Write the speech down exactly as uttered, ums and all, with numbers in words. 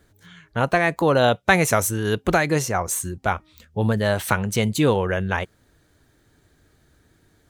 然后大概过了半个小时不到一个小时吧，我们的房间就有人来。